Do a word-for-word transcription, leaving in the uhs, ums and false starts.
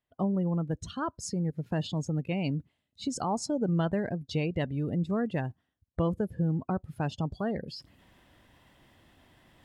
only one of the top senior professionals in the game, she's also the mother of J W and Georgia, both of whom are professional players.